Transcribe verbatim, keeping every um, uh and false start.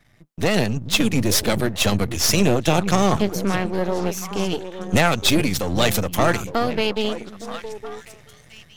Then, Judy discovered Chumba Casino dot com. It's my little escape. Now Judy's the life of the party. Oh, baby.